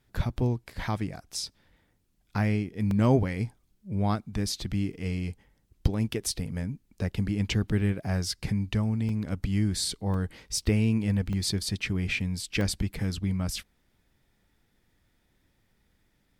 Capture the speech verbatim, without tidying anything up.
Couple caveats. I in no way want this to be a blanket statement that can be interpreted as condoning abuse or staying in abusive situations just because we must